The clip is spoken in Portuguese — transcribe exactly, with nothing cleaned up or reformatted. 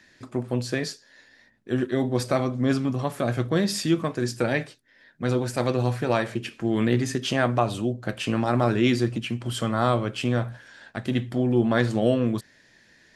pro um ponto seis, eu, eu gostava do mesmo do Half-Life. Eu conhecia o Counter-Strike, mas eu gostava do Half-Life. Tipo, nele você tinha a bazuca, tinha uma arma laser que te impulsionava, tinha aquele pulo mais longo.